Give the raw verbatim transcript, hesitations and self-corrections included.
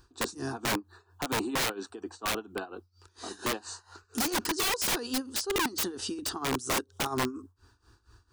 just yeah. having having heroes get excited about it, I guess. Yeah, because also you've sort of mentioned a few times that um,